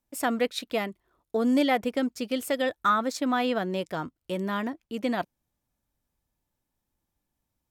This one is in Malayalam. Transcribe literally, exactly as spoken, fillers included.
സംരക്ഷിക്കാൻ ഒന്നിലധികം ചികിത്സകൾ ആവശ്യമായി വന്നേക്കാം എന്നാണ് ഇതിനർത്ഥം.